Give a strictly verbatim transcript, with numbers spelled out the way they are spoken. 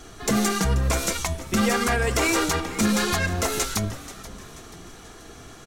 Y en Medellín